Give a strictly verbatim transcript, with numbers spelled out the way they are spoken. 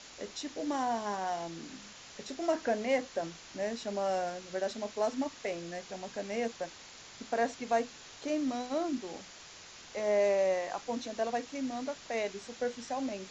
É tipo uma, é tipo uma caneta, né? Chama, na verdade chama plasma pen, né? Que é uma caneta que parece que vai queimando, é, a pontinha dela vai queimando a pele superficialmente.